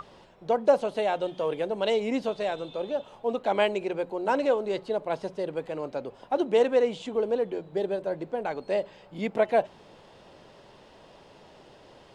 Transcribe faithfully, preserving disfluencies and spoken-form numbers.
ದೊಡ್ಡ ಸೊಸೆ ಆದಂಥವ್ರಿಗೆ ಅಂದರೆ ಮನೆ ಹಿರಿ ಸೊಸೆ ಆದಂಥವ್ರಿಗೆ ಒಂದು ಕಮಾಂಡಿಂಗ್ ಇರಬೇಕು, ನನಗೆ ಒಂದು ಹೆಚ್ಚಿನ ಪ್ರಾಶಸ್ತ್ಯ ಇರಬೇಕು ಅನ್ನುವಂಥದ್ದು. ಅದು ಬೇರೆ ಬೇರೆ ಇಶ್ಯೂಗಳ ಮೇಲೆ ಬೇರೆ ಬೇರೆ ಥರ ಡಿಪೆಂಡ್ ಆಗುತ್ತೆ. ಈ ಪ್ರಕಾರ